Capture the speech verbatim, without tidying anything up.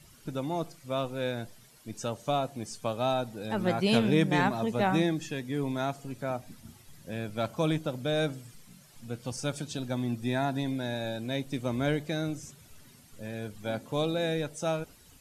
קדמות כבר מצרפת, מספרד, מהקריבים, עבדים שהגיעו מאפריקה, והכל התערבב בתוספת של גם אינדיאנים, נייטיב אמריקנס, והכל יצר